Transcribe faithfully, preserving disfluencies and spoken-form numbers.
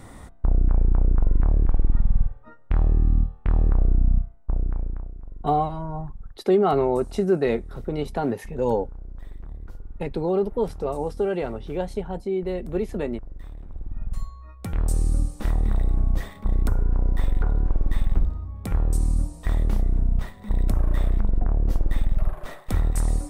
ああ、ちょっと今、あの、地図で確認したんですけど、えっと、ゴールドコーストはオーストラリアの東端で、ブリスベンに、